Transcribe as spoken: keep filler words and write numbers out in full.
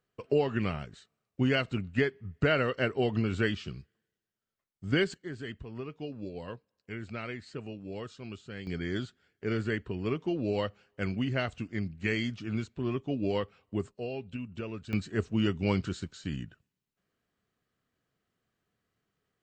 to organize. We have to get better at organization. This is a political war. It is not a civil war. Some are saying it is. It is a political war, and we have to engage in this political war with all due diligence if we are going to succeed.